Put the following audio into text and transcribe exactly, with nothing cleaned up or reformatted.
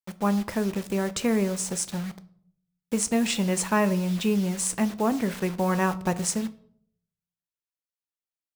one coat of the arterial system. His notion is highly ingenious and wonderfully borne out by the symptoms.